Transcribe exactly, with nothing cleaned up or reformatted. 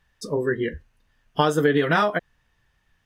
over here. Pause the video now.